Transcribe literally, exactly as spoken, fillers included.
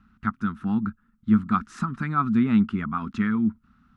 Captain Fogg, you've got something of the Yankee about you."